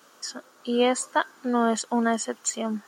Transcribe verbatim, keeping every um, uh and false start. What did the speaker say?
Y esta no es una excepción.